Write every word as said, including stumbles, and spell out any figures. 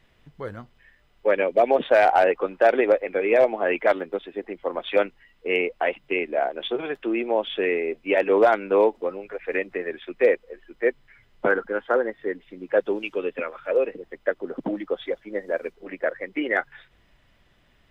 Bueno. Bueno, vamos a, a contarle, en realidad vamos a dedicarle entonces esta información eh, a Estela. Nosotros estuvimos eh, dialogando con un referente del SUTEP. El SUTEP, para los que no saben, es el Sindicato Único de Trabajadores de Espectáculos Públicos y Afines de la República Argentina.